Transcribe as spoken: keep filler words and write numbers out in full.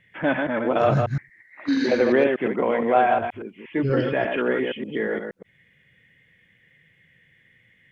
Well, yeah, the risk of going last is super saturation here.